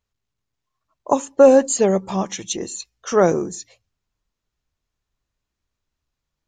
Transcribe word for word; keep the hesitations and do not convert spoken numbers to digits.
Of birds there are partridges, crows.